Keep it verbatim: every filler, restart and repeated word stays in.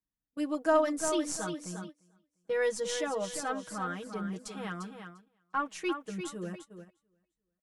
We will go and see something. There is a show of some kind in the town. I'll treat them to it.